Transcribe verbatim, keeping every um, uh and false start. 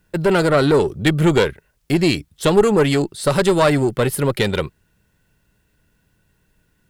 పెద్ద నగరాల్లో దిబ్రూఘర్, ఇది చమురు మరియు సహజ వాయువు పరిశ్రమ కేంద్రం.